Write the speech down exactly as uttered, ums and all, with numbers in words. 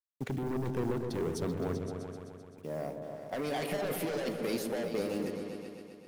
It could be one that they look to at some point. Yeah, I mean, I kind of feel like baseball banning